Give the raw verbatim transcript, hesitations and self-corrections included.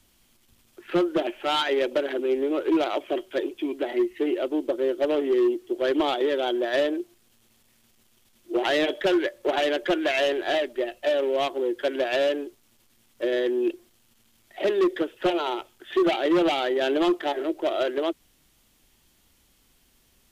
صدق ساعة برهمين إلا أثر فإنتو دحيسي أدو دقيقة يتقيمها إيغا اللعين وحينا كل وحينا كل عين آجا آل واقوي كل عين حلي كالسنة سيدا أيضا يعني لمن كان لمن